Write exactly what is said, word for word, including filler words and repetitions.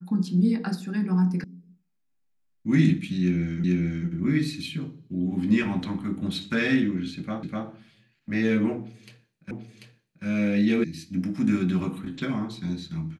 continuer à assurer leur intégration. Oui, et puis, euh, et, euh, oui, c'est sûr. Ou venir en tant que conseil, ou je sais pas, je sais pas. Mais euh, bon, euh, il y a aussi beaucoup de, de recruteurs, hein, c'est c'est un peu